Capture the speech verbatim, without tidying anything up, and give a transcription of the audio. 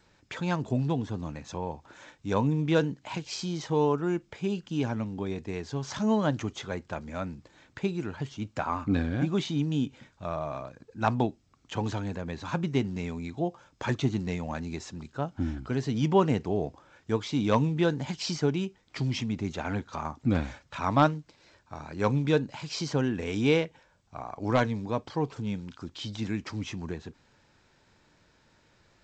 평양 공동선언에서 영변 핵시설을 폐기하는 거에 대해서 상응한 조치가 있다면 폐기를 할 수 있다. 네. 이것이 이미 어, 남북 정상회담에서 합의된 내용이고 밝혀진 내용 아니겠습니까? 음. 그래서 이번에도 역시 영변 핵시설이 중심이 되지 않을까. 네. 다만 아, 영변 핵시설 내에 아, 우라늄과 프루토늄 그 기지를 중심으로 해서